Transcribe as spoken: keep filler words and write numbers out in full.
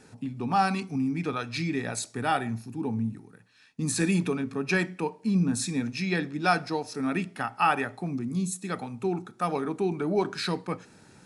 Il domani, un invito ad agire e a sperare in un futuro migliore. Inserito nel progetto In Sinergia, il villaggio offre una ricca area convegnistica con talk, tavole rotonde, workshop